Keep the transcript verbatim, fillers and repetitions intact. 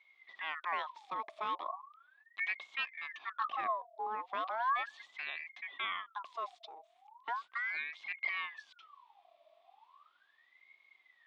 Oh, so exciting. The excitement had become more vitally necessary to her existence as things had passed.